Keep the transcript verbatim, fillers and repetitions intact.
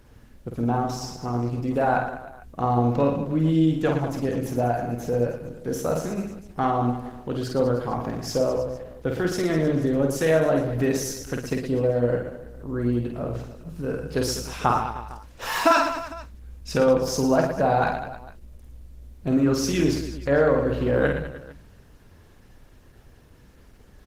with the mouse. Um, you can do that, um, but we don't have to get into that into this lesson. Um, we'll just go over comping. So the first thing I'm going to do, let's say I like this particular read of the just ha. Ha! So select that, and you'll see this arrow over here.